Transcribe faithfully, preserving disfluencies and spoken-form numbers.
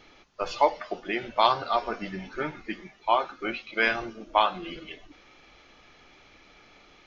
Das Hauptproblem waren aber die den künftigen Park durchquerenden Bahnlinien.